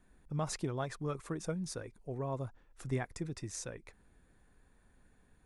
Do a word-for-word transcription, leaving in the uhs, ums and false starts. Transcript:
The muscular likes work for its own sake, or rather, for the activity's sake.